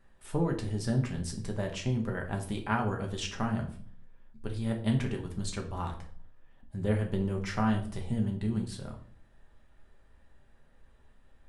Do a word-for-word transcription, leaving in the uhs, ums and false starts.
forward to his entrance into that chamber as the hour of his triumph, but he had entered it with Mister Bott, and there had been no triumph to him in doing so.